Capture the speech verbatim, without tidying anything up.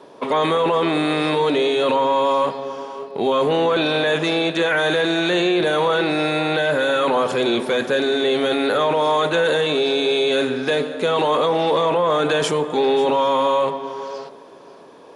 قمرا منيرا وهو الذي جعل الليل والنهار خلفة لمن أراد أن يذكر أو أراد شكورا